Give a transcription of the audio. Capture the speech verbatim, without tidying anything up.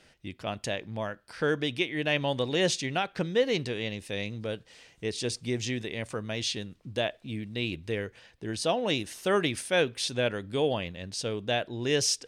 You contact Mark Kirby, get your name on the list. You're not committing to anything, but it just gives you the information that you need. There, there's only thirty folks that are going, and so that list